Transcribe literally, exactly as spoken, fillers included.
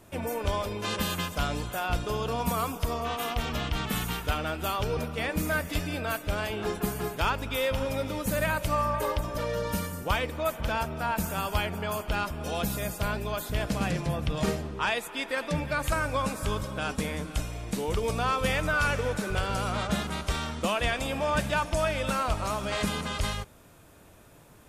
म्हणून सांगता दोरोम आमचो जाणा जावन केन्ना चिती नाकाय घात घेवंक दुसऱ्याचो वायट कोत्ता ताका वायट मेवता अशें सांग अशें पाय म्हजो आयज कितें तुमकां सांगोंक सोदता तें घडून हांवें हाडूंक ना दोळ्यांनी मजा पळयलां हांवें